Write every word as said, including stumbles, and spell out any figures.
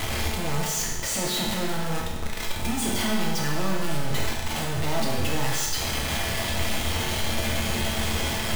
Once, said Chaparral, these Italians are well-made and badly dressed.